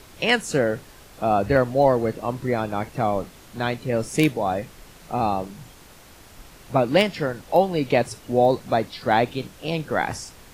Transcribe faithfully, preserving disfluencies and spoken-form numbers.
answer, uh, there are more with Umbreon, Noctowl, Ninetales, Sableye. Um, but Lantern only gets walled by Dragon and Grass.